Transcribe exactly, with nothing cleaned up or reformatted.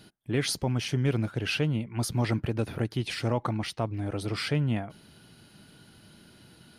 Лишь с помощью мирных решений мы сможем предотвратить широкомасштабные разрушения,